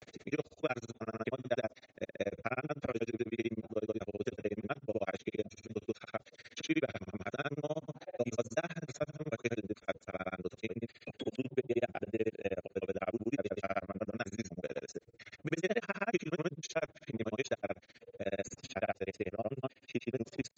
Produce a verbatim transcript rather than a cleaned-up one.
میره خوب عرض کنم که ما در فرهنگ تراژدی رو بگیریم مقداری تفاوت دقیقاً با هشت که دو دو خط چجوری به هم مثلا ما یازده درصد هم باید خیلی فقط فرهنگ تا این حدود به یه عدد قابل قبولی در شهروندان عزیزمون برسه. به ذهن هر کیلومتر شهر نمایش در شهر تهران چیزی نیست